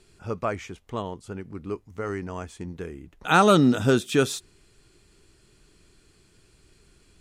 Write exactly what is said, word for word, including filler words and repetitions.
herbaceous plants, and it would look very nice indeed. Alan has just